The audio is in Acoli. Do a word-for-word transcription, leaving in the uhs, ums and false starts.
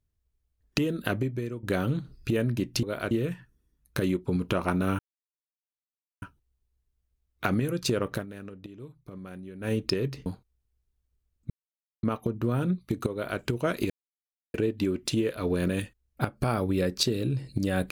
Tin abi bedo gang pien gitiyo atye ka yubo mutokana. Amiro cito ka neno odilo pa Man United mako dwan pi gogo atuka i redio tye awene apar wi acel nya